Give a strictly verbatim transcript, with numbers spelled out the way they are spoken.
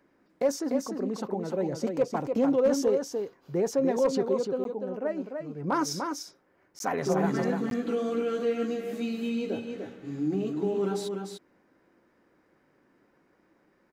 Ese es mi compromiso con el rey. Así que partiendo de ese, de ese negocio que yo tengo con el rey, lo demás sale solamente. El control de mi vida, mi corazón.